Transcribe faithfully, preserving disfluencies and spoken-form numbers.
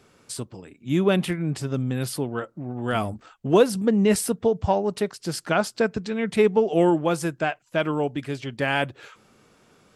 municipally. You entered into the municipal realm. Was municipal politics discussed at the dinner table, or was it that federal because your dad